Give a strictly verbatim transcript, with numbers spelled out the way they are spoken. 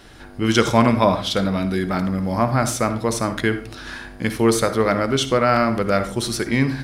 به ویژه خانم ها شنونده برنامه ما هم هستن. می‌خواستم که این فرصت رو غنیمت بشمارم و در خصوص این